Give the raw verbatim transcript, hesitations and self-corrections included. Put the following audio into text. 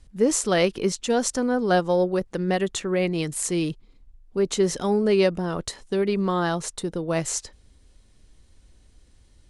This lake is just on a level with the Mediterranean Sea, which is only about thirty miles to the west.